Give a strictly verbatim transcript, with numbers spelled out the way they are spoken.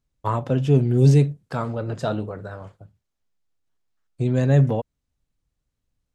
वहां पर जो म्यूजिक काम करना चालू करता है वहां पर। ये मैंने बहुत